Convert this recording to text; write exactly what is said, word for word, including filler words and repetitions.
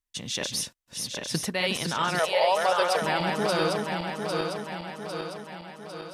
relationships. So today, in honor of all mothers around the globe,